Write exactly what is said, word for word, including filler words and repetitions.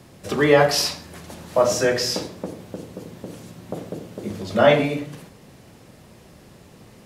three x plus six equals ninety.